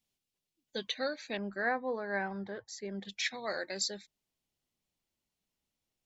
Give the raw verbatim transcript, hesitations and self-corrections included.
The turf and gravel around it seemed charred, as if